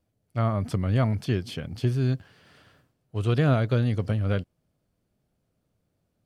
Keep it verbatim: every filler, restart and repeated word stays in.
那怎么样借钱？其实我昨天还跟一个朋友在